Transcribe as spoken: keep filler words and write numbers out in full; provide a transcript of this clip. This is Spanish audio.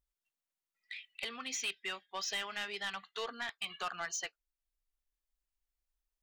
El municipio posee una vida nocturna en torno al sector.